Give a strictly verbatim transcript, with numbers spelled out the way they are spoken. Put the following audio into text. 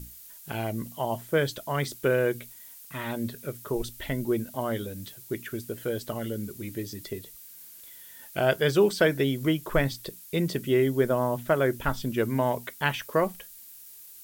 um, our first iceberg, and of course Penguin Island, which was the first island that we visited. Uh, there's also the request interview with our fellow passenger Mark Ashcroft.